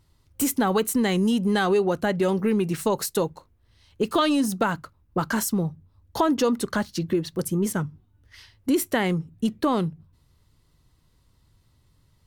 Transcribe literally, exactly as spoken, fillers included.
This na wetin I need now wey water dey hungry me, the fox talk. He can't use back, waka small, can't jump to catch the grapes, but he miss am. This time, he turn.